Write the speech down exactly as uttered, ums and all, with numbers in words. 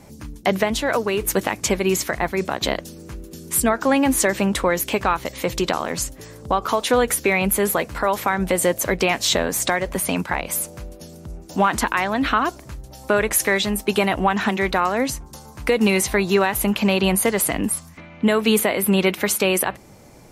Adventure awaits with activities for every budget. Snorkeling and surfing tours kick off at fifty dollars, while cultural experiences like Pearl Farm visits or dance shows start at the same price. Want to island hop? Boat excursions begin at one hundred dollars. Good news for U S and Canadian citizens. No visa is needed for stays up